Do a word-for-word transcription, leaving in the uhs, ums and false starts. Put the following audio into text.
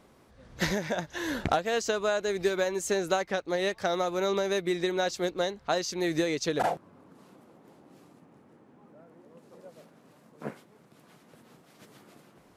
Arkadaşlar bu arada videoyu beğendiyseniz like atmayı, kanalıma abone olmayı ve bildirimleri açmayı unutmayın. Hadi şimdi videoya geçelim.